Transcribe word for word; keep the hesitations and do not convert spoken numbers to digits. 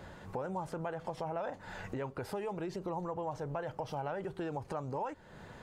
Podemos hacer varias cosas a la vez, y aunque soy hombre y dicen que los hombres no podemos hacer varias cosas a la vez, yo estoy demostrando hoy